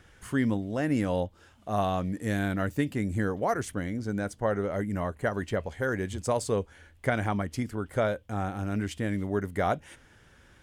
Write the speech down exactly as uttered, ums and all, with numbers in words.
premillennial um, in our thinking here at Water Springs, and that's part of our, you know, our Calvary Chapel heritage. It's also kind of how my teeth were cut uh, on understanding the Word of God.